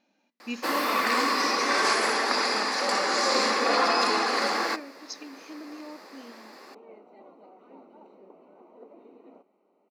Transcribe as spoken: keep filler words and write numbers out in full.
Before the wind between him and the old man.